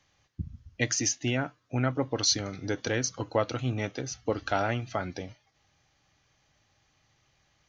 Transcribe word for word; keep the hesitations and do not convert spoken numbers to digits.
Existía una proporción de tres o cuatro jinetes por cada infante.